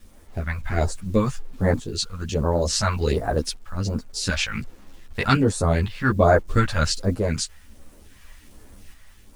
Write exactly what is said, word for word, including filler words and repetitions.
Having passed both branches of the General Assembly at its present session, the undersigned hereby protest against